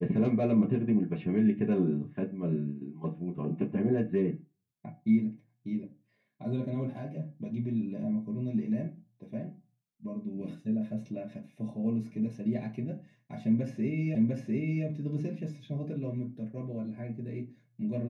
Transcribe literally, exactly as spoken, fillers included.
يا سلام بقى لما تخدم البشاميل كده الخدمه المظبوطه، انت بتعملها ازاي؟ احكي لك احكي لك عايز اقول لك، انا اول حاجه بجيب المكرونه الاقلام، انت فاهم، برضو واغسلها غسله خفيفه خالص كده، سريعه كده، عشان بس ايه عشان بس ايه ما بتتغسلش، بس عشان خاطر لو متدربه ولا حاجه كده ايه، مجرد